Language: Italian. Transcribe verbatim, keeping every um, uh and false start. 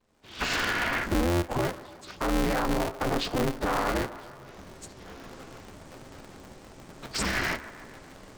Dunque andiamo ad ascoltare